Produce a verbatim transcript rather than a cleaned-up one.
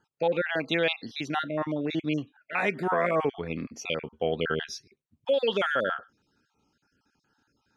Boulder, don't do it. She's not normal. Leave me. I grow. And so Boulder is Boulder.